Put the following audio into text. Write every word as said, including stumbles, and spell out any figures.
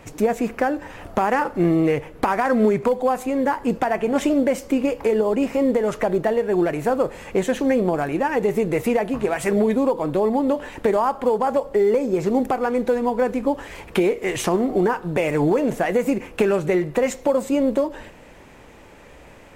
amnistía fiscal para mm, pagar muy poco a Hacienda y para que no se investigue el origen de los capitales regularizados. Eso es una inmoralidad, es decir, decir aquí que va a ser muy duro con todo el mundo, pero ha aprobado leyes en un Parlamento democrático que eh, son una vergüenza. Es decir, que los del tres por ciento